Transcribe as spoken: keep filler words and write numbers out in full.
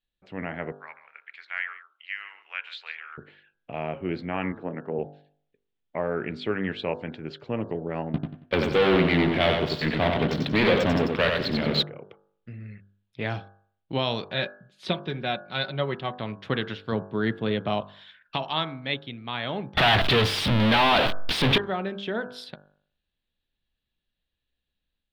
That's when I have a problem with it, because now you're, you, legislator, uh, who is non-clinical, are inserting yourself into this clinical realm as though you have this incompetence. And to me, that sounds like practicing out of scope. Mm, yeah. Well, uh, something that I know we talked on Twitter just real briefly about how I'm making my own practice not centered around insurance.